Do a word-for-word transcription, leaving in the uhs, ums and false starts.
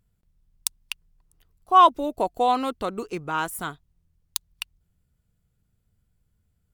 Kɔɔpoo kɔkɔɔ no tɔ do ebiasa.